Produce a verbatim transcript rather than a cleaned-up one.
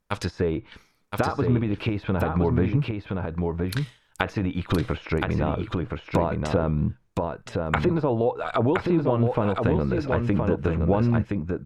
I have to say, have that to was say, maybe the case when I had more vision. Case when I had more vision. I'd say they equally frustrate me now. Equally frustrate me now. Um, but um, I think there's a lot. I will say one final thing on this. I think that there's one. I think that